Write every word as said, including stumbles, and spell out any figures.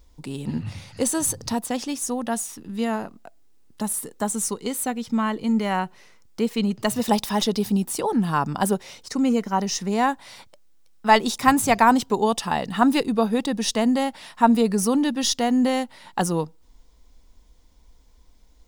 gehen. Ist es tatsächlich so, dass wir, dass, dass es so ist, sage ich mal, in der Defini- dass wir vielleicht falsche Definitionen haben? Also ich tue mir hier gerade schwer, weil ich kann es ja gar nicht beurteilen. Haben wir überhöhte Bestände? Haben wir gesunde Bestände? Also